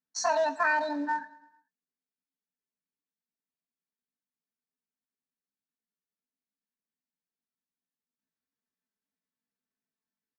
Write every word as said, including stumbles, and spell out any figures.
Şöyle tarihinde.